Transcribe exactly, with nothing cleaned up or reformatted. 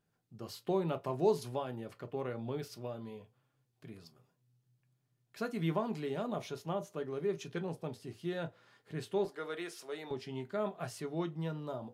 достойно того звания, в которое мы с вами призваны. Кстати, в Евангелии Иоанна в шестнадцатой главе, в четырнадцатом стихе Христос говорит своим ученикам, а сегодня нам,